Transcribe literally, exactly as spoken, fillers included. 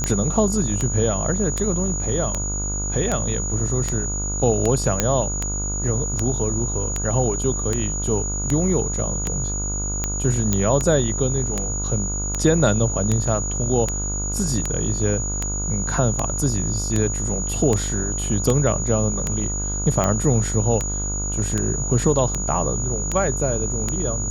只能靠自己去培养，而且这个东西培养培养也不是说是哦我想要人如何如何，然后我就可以就拥有这样的东西，就是你要在一个那种很艰难的环境下，通过自己的一些嗯看法，自己的一些这种措施去增长这样的能力，你反而这种时候就是会受到很大的那种外在的这种力量的